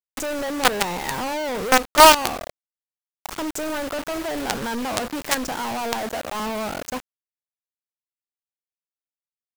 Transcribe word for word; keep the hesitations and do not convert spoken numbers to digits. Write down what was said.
จริงไปหมดแล้วแล้วก็ความจริงมันก็ต้องเป็นแบบนั้นแต่ว่าพี่กันจะเอาอะไรจากเราอ่ะจะ